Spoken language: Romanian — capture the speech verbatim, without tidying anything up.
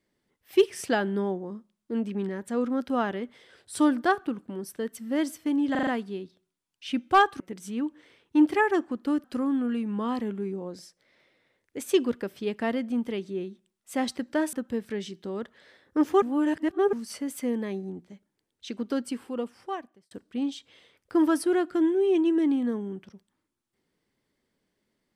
Fix la nouă, în dimineața următoare, soldatul cu mustăți verzi veni la ei și patru târziu intrară cu tot tronului marelui Oz. Desigur că fiecare dintre ei se aștepta pe vrăjitor în formă de nu fusese înainte și cu toții fură foarte surprinși când văzură că nu e nimeni înăuntru.